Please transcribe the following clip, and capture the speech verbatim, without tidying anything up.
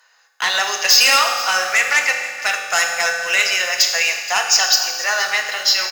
En la votació, el membre que pertanyi al col·legi de l'expedientat s'abstindrà d'emetre el seu